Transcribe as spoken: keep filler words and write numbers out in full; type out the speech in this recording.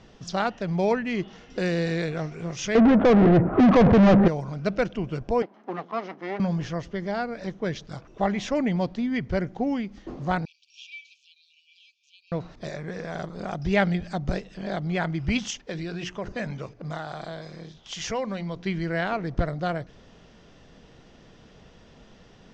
Alzate, mogli, eh, in continuazione, dappertutto. E poi una cosa che io non mi so spiegare è questa: quali sono i motivi per cui vanno eh, a, Miami, a, a Miami Beach e via discorrendo? Ma eh, ci sono i motivi reali per andare